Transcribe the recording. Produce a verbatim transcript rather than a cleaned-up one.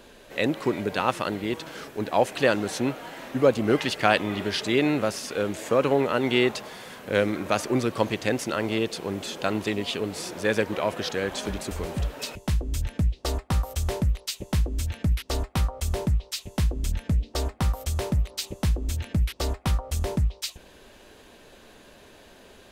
Endkundenbedarfe angeht und aufklären müssen über die Möglichkeiten, die bestehen, was ähm, Förderung angeht, ähm, was unsere Kompetenzen angeht, und dann sehe ich uns sehr, sehr gut aufgestellt für die Zukunft.